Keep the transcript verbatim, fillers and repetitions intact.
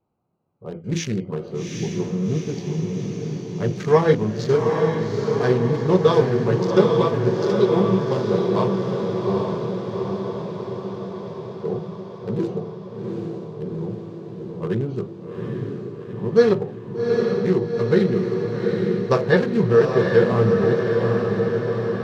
I wish it myself for your immediacy. I thrive on self. I need no doubt that my self-love is the only one I love. So, I'm useful. And you are a user. I'm available. You, avail you. But haven't you heard that there are no